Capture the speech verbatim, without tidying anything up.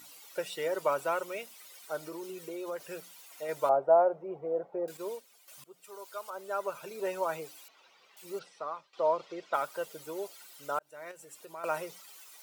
त शेयर बाज़ार में अंदरूनी ॾे वठि ऐं बाज़ार जी हेर फेर जो बुछड़ो कमु अञा बि हली रहियो आहे। इहो साफ़ तौर ते ताक़त जो नाजाइज़ इस्तेमालु आहे।